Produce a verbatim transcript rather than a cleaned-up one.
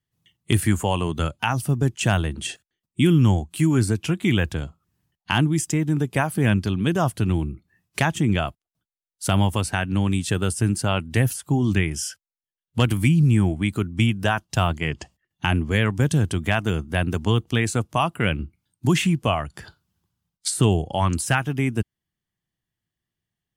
If you follow the alphabet challenge, you'll know Q is a tricky letter. And we stayed in the cafe until mid-afternoon, catching up. Some of us had known each other since our deaf school days. But we knew we could beat that target. And where better to gather than the birthplace of parkrun, Bushy Park. So, on Saturday the